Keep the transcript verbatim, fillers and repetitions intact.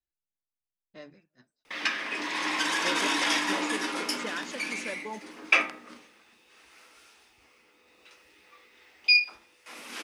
É verdade. É verdade. Mas você você acha que isso é bom?